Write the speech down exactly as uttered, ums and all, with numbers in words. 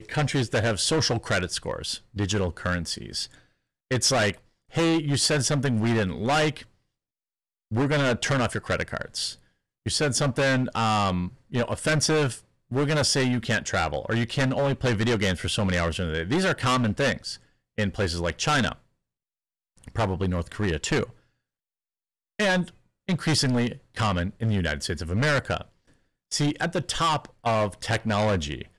countries that have social credit scores, digital currencies. It's like, hey, you said something we didn't like, we're going to turn off your credit cards. You said something um, you know, offensive, we're going to say you can't travel, or you can only play video games for so many hours in a day. These are common things in places like China, probably North Korea too, and increasingly common in the United States of America. See, at the top of technology,